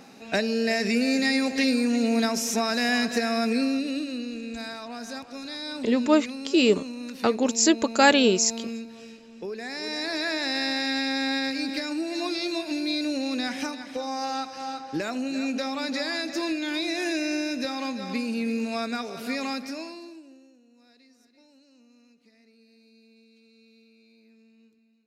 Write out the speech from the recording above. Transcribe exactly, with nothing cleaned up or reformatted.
Любовь Ким. Огурцы по-корейски.